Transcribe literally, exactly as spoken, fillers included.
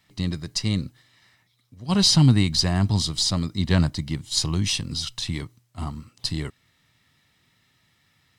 into the tin. What are some of the examples of some of, you don't have to give solutions to your um, to your